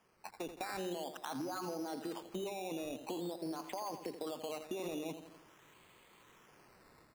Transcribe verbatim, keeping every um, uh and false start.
Quest'anno abbiamo una gestione con una forte collaborazione